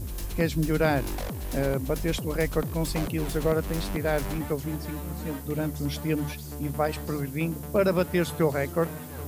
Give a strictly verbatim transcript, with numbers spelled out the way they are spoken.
queres melhorar, uh, bateste o recorde com cem quilos, agora tens de tirar vinte ou vinte e cinco por cento durante uns tempos e vais progredindo para bateres o teu recorde.